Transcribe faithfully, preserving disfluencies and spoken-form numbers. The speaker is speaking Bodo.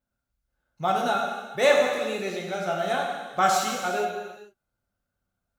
मानोना बे हटेलनि रेजेंगा जानाया बासि आरो